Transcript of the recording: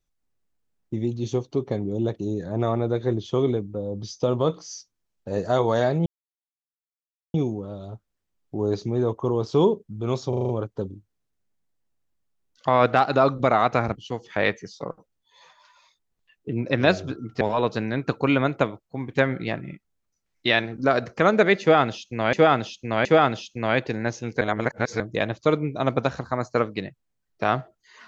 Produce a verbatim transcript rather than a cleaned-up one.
في فيديو شفته كان بيقول لك ايه، انا وانا داخل الشغل ب- بستاربكس، آه، قهوه يعني، و... واسمه ايه ده، وكرواسو بنص مرتبي. اه، ده ده اكبر عته انا بشوفه في حياتي الصراحه. ال- الناس يعني بتبقى غلط ان انت كل ما انت بتكون بتعمل يعني. يعني لا، الكلام ده بعيد شويه عن الش- نوعيه شويه عن الش- نوعيه شويه عن الش- نوعيه الناس اللي انت اللي عامل لك ناس. يعني افترض ان انا بدخل خمس تلاف جنيه، تمام؟